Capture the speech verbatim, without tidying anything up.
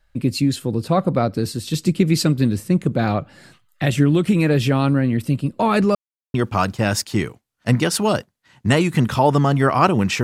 think it's useful to talk about this is just to give you something to think about as you're looking at a genre and you're thinking, oh, I'd love your podcast queue. And guess what? Now you can call them on your auto insurance